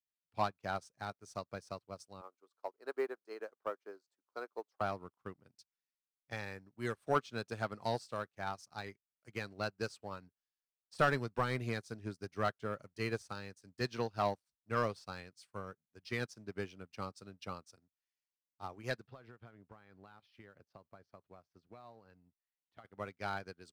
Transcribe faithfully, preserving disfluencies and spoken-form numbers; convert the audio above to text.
podcast at the South by Southwest Lounge was called Innovative Data Approaches to Clinical Trial Recruitment. And we are fortunate to have an all-star cast. I, again, led this one, starting with Brian Hansen, who's the Director of Data Science and Digital Health Neuroscience for the Janssen Division of Johnson and Johnson. Uh, we had the pleasure of having Brian last year at South by Southwest as well, and talk about a guy that is